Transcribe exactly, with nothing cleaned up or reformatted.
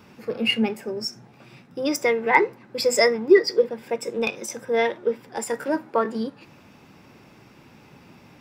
for instrumentals. You use the run, which is a lute with a fretted neck circular with a circular body.